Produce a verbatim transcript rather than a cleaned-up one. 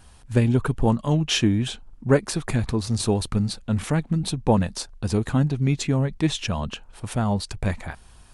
They look upon old shoes, wrecks of kettles and saucepans, and fragments of bonnets as a kind of meteoric discharge for fowls to peck at.